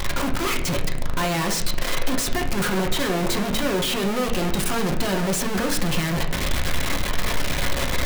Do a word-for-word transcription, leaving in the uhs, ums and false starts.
"Who packed it?" I asked, expecting from a turn to return she had making to find the dog with some ghost ahead.